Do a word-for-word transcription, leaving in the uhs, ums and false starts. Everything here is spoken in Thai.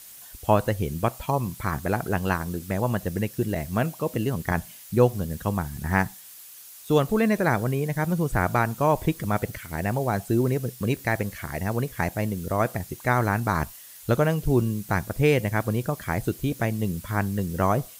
พอจะเห็นบอททอมผ่านไปแล้วลางๆหรือแม้ว่ามันจะไม่ได้ขึ้นแรงมันก็เป็นเรื่องของการโยกเงินกันเข้ามานะฮะส่วนผู้เล่นในตลาดวันนี้นะครับนักทุนสถาบันก็พลิกกลับมาเป็นขายนะเมื่อวานซื้อวันนี้วันนี้กลายเป็นขายนะครับวันนี้ขายไปหนึ่งร้อยแปดสิบเก้าล้านบาทแล้วก็นักทุนต่างประเทศนะครับวันนี้ก็ขายสุทธิไป หนึ่งพันหนึ่งร้อย